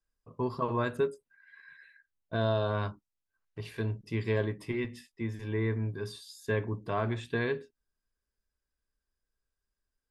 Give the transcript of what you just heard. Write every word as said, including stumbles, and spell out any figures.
hocharbeitet. Äh, Ich finde, die Realität, die sie leben, ist sehr gut dargestellt.